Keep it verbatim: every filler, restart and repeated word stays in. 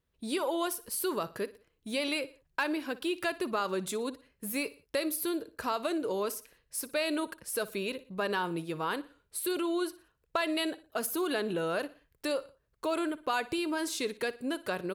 یہِ اوس سُہ وقت ییٚلہِ امہِ حقیقتہٕ باوجوٗد زِ تٔمۍ سُنٛد خاوند اوس سپینُک سفیر بناونہٕ یِوان، سُہ روٗز پننٮ۪ن اصوٗلن لٲر تہٕ کوٚرُن پارٹی منٛز شرکت نہٕ کرنُک۔